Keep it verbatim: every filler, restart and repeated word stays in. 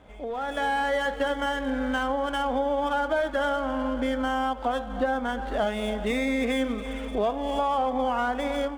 ولا يتمنونه أبدا بما قدمت أيديهم والله عليم.